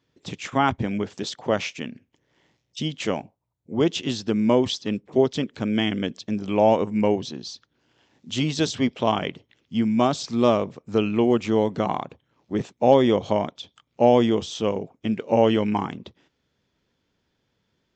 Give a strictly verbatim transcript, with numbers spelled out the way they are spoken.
to trap him with this question. Teacher, which is the most important commandment in the law of Moses? Jesus replied, You must love the Lord your God with all your heart, all your soul, and all your mind.